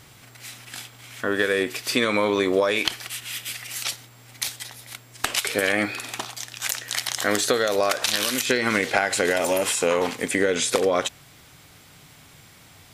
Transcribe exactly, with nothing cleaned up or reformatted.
Or we got a Cuttino Mobley white. Okay. And we still got a lot. Here, let me show you how many packs I got left, so if you guys are still watching.